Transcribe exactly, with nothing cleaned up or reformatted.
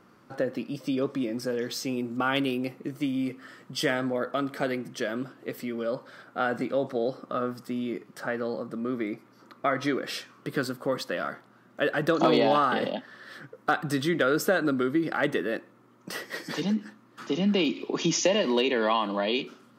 that the Ethiopians that are seen mining the gem, or uncutting the gem, if you will, uh, the opal of the title of the movie, are Jewish, because of course they are. I, I don't know oh, yeah, why. Yeah, yeah. Uh, did you notice that in the movie? I didn't. didn't Didn't they? He said it later on, right?